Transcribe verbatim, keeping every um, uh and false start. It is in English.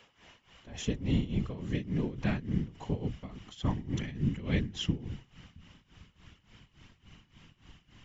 但是呢一個 window dan ko pagsong and join su